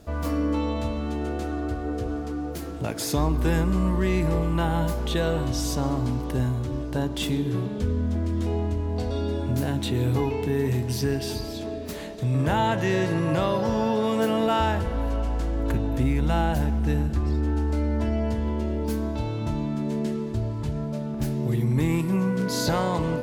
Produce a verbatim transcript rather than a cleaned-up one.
Like something real, not just something that you that you hope exists. And I didn't know that life could be like this, where you mean something